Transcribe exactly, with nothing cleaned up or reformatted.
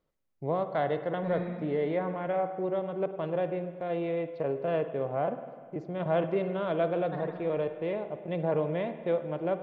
वह कार्यक्रम रखती है। ये हमारा पूरा मतलब पंद्रह दिन का ये चलता है त्योहार। इसमें हर दिन ना अलग अलग घर की हाँ। औरतें अपने घरों में त्यो मतलब